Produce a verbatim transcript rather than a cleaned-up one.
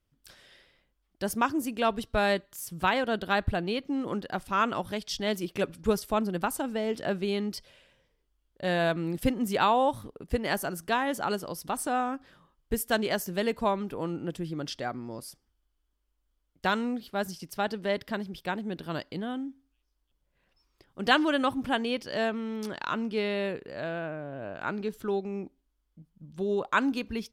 Das machen sie, glaube ich, bei zwei oder drei Planeten und erfahren auch recht schnell. Ich glaube, du hast vorhin so eine Wasserwelt erwähnt. Ähm, finden sie auch, finden erst alles geil, ist alles aus Wasser, bis dann die erste Welle kommt und natürlich jemand sterben muss. Dann, ich weiß nicht, die zweite Welt kann ich mich gar nicht mehr dran erinnern. Und dann wurde noch ein Planet ähm, ange, äh, angeflogen, wo angeblich